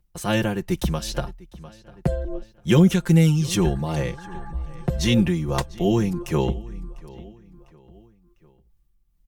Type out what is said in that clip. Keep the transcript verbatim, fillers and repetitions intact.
支えられてきました。よんひゃくねん以上前、人類は望遠鏡